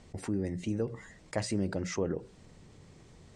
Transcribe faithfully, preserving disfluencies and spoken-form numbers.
Fui vencido, casi me consuelo.